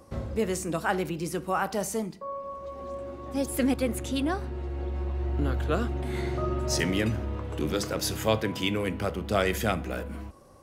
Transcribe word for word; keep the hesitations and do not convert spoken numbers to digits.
Wir wissen doch alle, wie diese Poatas sind. Willst du mit ins Kino? Na klar. Simeon, du wirst ab sofort im Kino in Patutai fernbleiben.